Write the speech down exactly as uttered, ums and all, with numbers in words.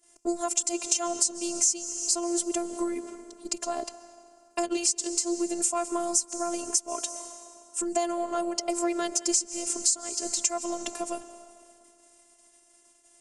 We'll have to take a chance on being seen, so long as we don't group, he declared. At least until within five miles of the rallying spot. From then on, I want every man to disappear from sight and to travel undercover.